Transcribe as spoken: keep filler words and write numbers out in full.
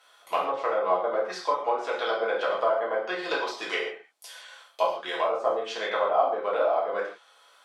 මන්ත්‍රණ අගමැති ස්කොට් මොරිසන්ට ලැබෙන ජනතා කැමැත්ත ඉහළ ගොස් තිබේ. පසුගිය වර සමීක්ෂණයට වඩා මෙවර අගමැති